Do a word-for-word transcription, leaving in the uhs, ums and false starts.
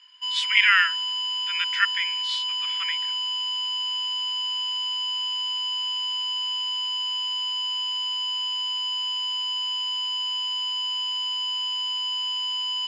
sweeter than the drippings of the honeycomb.